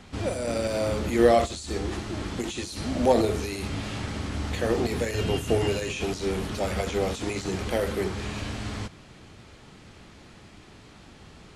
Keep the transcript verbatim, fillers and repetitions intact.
uh, uratatug, which is one of the currently available formulations of dihydroartemisinin piperacin,